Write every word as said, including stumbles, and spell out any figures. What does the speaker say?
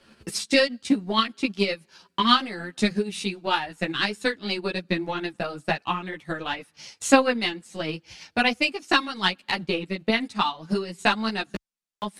stood to want to give honor to who she was. And I certainly would have been one of those that honored her life so immensely. But I think of someone like a David Bentall, who is someone of the